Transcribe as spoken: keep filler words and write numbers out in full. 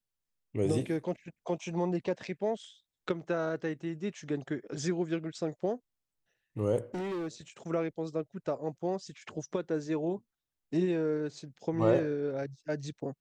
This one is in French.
Donc, Vas-y. euh, quand tu, quand tu demandes les quatre réponses, comme tu as, été aidé, tu gagnes que zéro virgule cinq points. Ouais. Et euh, si tu trouves la réponse d'un coup, tu as un point. Si tu trouves pas, tu as zéro. Et euh, c'est le premier Ouais. euh, à, à dix points.